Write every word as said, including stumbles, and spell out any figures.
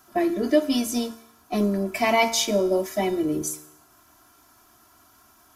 by Ludovisi and Caracciolo families.